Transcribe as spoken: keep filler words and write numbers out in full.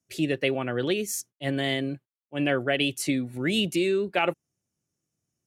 P that they want to release. And then when they're ready to redo God of